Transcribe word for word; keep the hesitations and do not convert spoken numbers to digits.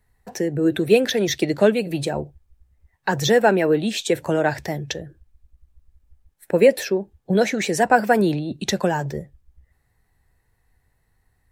Kwiaty były tu większe niż kiedykolwiek widział, a drzewa miały liście w kolorach tęczy. W powietrzu unosił się zapach wanilii i czekolady.